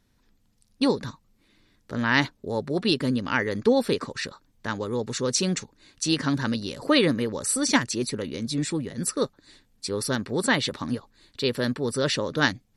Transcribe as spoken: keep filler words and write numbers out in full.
又道：本来我不必跟你们二人多费口舌，但我若不说清楚，嵇康他们也会认为我私下截取了袁军书原册，就算不再是朋友，这份不择手段